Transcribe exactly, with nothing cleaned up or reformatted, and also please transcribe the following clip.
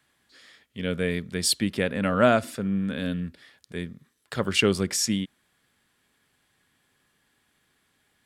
You know, they they speak at N R F and and they cover shows like C